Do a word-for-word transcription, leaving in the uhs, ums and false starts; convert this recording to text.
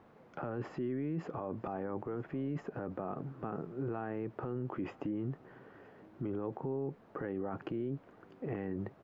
A series of biographies about Mak Lai Peng Christine, Miloko Peraki, and